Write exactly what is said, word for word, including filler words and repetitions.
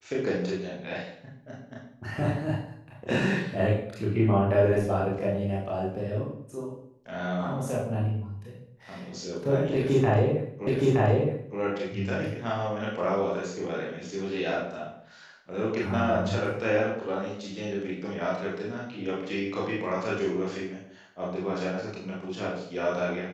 फिर कंचनजंगा है। करेक्ट, क्योंकि माउंट एवरेस्ट भारत का नहीं, नेपाल पे है वो, तो हम उसे हाँ, अपना नहीं मानते। हम उसे अपना थोड़ा नहीं ले ट्रिकी था सकते। ये। थोड़ी ट्रिकी था ये। थोड़ा ट्रिकी था, हम्म। लेकिन हाँ हाँ मैंने पढ़ा हुआ था इसके बारे में, इसलिए मुझे याद था। और वो कितना अच्छा हाँ। लगता है यार, पुरानी चीजें जब एकदम याद करते ना, कि अब ये कभी पढ़ा था ज्योग्राफी में, अब देखो अचानक से तुमने पूछा, याद आ गया।